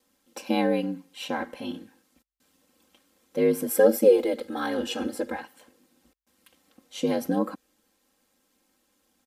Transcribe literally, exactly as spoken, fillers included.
tearing, sharp pain. There is associated myo shortness of breath. She has no